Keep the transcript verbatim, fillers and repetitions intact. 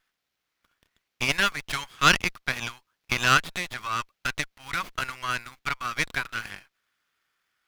ਇਹਨਾਂ ਵਿੱਚੋਂ ਹਰ ਇੱਕ ਪਹਿਲੂ ਇਲਾਜ ਦੇ ਜਵਾਬ ਅਤੇ ਪੂਰਵ ਅਨੁਮਾਨ ਨੂੰ ਪ੍ਰਭਾਵਿਤ ਕਰਦਾ ਹੈ।